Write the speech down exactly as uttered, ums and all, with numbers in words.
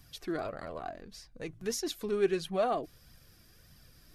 throughout our lives. Like, this is fluid as well.